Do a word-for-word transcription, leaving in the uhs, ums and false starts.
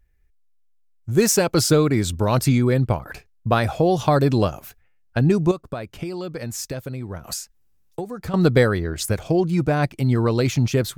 This episode is brought to you in part by Wholehearted Love, a new book by Caleb and Stephanie Rouse. Overcome the barriers that hold you back in your relationships